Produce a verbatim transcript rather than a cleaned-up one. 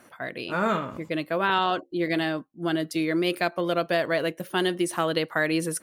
party. Oh. You're going to go out. You're going to want to do your makeup a little bit, right? Like the fun of these holiday parties is